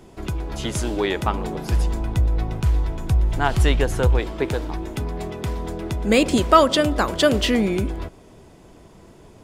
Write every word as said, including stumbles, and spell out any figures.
其实我也帮了我自己。那这个社会会更好。媒体暴政导正之余。